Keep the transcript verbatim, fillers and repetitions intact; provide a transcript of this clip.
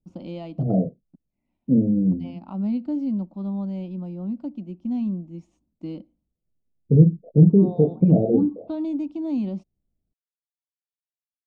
そう エーアイ とかはい。うもね、ん。アメリカ人の子供で今読み書きできないんですって。え、本当にそもう、いや、こんなのあるん本ですか？当にできないらしい。